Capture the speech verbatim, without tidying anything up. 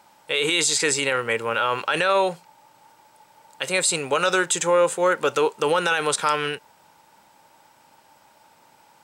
It's just because he never made one. Um, I know, I think I've seen one other tutorial for it, but the, the one that I most common,